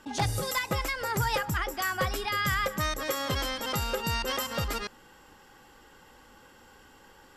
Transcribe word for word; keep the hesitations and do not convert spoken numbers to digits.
ਜੱਸੂ ਦਾ ਜਨਮ ਹੋਇਆ ਭਾਗਾਂ ਵਾਲੀ ਰਾਤ।